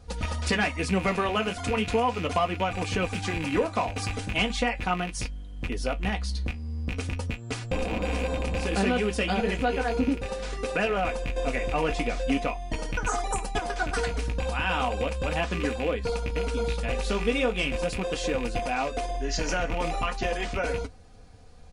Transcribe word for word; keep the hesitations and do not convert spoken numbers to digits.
Tonight is November eleventh, twenty twelve, and the Bobby Blackwell Show featuring your calls and chat comments is up next. So, so not, you would say, uh, even if... You, okay, I'll let you go. You talk. Wow, what what happened to your voice? Thank you, Skype. So video games, that's what the show is about. This is Edwin Akerife.